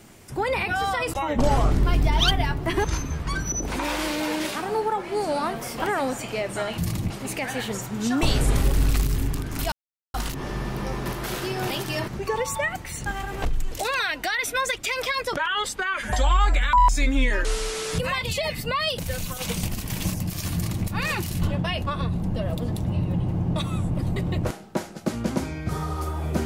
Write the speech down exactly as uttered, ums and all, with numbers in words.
It's going to exercise for what? My dad had apple. mm, I don't know what I want. I don't know what to get, bro. This gas station is amazing. Yo. Thank you. Thank you. We got our snacks. Oh my god, it smells like ten counts of bounce that dog ass in here. Give me my chips, mate. Mm. Your bite. Uh-uh. Dude, I wasn't paying you any.